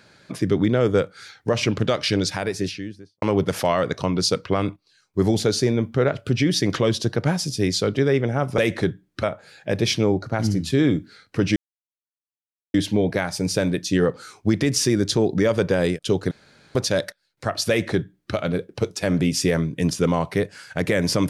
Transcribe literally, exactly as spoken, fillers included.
But we know that Russian production has had its issues this summer with the fire at the Condorcet plant. We've also seen them producing close to capacity. So do they even have that? They could put additional capacity mm. to produce more gas and send it to Europe. We did see the talk the other day talking about Tech. Perhaps they could put, put ten B C M into the market. Again, something